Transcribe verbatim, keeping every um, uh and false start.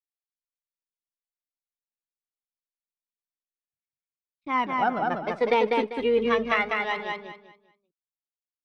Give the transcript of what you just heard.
ใช่แบบว่าเหมือนแบบไปแสดงจุดยืนทางการเงิน